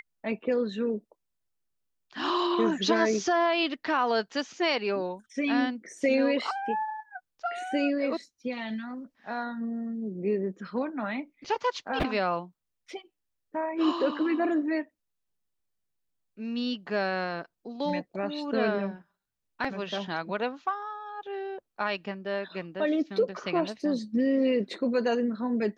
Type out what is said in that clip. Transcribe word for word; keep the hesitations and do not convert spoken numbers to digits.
aquele jogo. Oh, já joguei. sei, cala-te, a sério. Sim, Antes... que saiu este, ah, que saiu este ano um, de, de terror, não é? Já está disponível. Ah, sim, está aí, oh. acabei agora de ver. Miga, loucura. Ai, vou já gravar. Ai, ganda, ganda. Olha, tu que gostas de... Desculpa, dar de interromper.